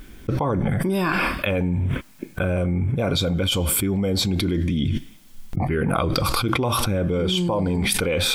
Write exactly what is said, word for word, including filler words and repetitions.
partner. Ja. En um, ja, er zijn best wel veel mensen natuurlijk die burn-out-achtige klachten hebben, mm. spanning, stress,